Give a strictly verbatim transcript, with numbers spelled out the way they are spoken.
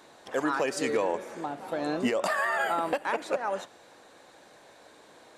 Every place I you do, go. My friend. Yep. um, actually, I was